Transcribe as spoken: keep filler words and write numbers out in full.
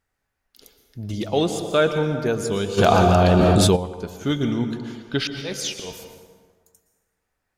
Die Ausbreitung der Seuche allein sorgte für genug Gesprächsstoff.